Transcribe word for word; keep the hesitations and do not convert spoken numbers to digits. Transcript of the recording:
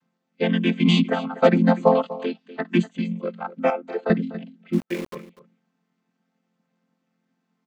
Viene definita una farina forte per distinguerla da altre farine più deboli.